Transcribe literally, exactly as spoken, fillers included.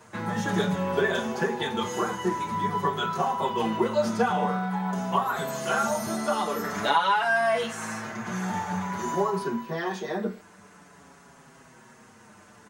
Michigan. Then take in the breathtaking view from the top of the Willis Tower. five thousand dollars. Nice. You've won some cash and a